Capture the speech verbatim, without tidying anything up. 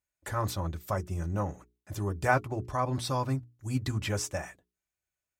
counts on to fight the unknown. And through adaptable problem solving, we do just that.